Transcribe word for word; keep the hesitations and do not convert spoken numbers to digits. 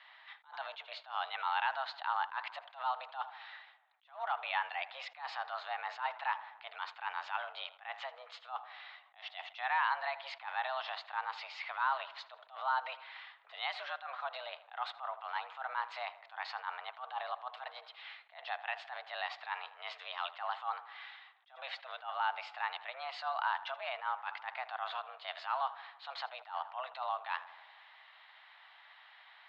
Matovič by z toho nemal radosť, ale akceptoval by to. Čo urobí Andrej Kiska, sa dozvieme zajtra, keď má strana Za ľudí predsedníctvo. Ešte včera Andrej Kiska veril, že strana si schváli vstup do vlády. Dnes už o tom chodili rozporúplné informácie, ktoré sa nám nepodarilo potvrdiť, keďže predstavitelia strany nezdvíhali telefón. Čo by vstup do vlády strane priniesol a čo by jej naopak takéto rozhodnutie vzalo, som sa pýtal politológa